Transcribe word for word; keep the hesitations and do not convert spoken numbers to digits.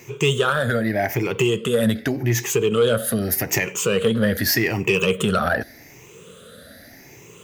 Det jeg har hørt i hvert fald, og det, det er anekdotisk, så det er noget, jeg har fået fortalt, så jeg kan ikke verificere, om det er rigtigt eller ej.